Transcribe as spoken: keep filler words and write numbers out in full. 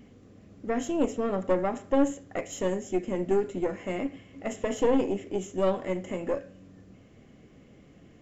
Brushing is one of the roughest actions you can do to your hair, especially if it's long and tangled.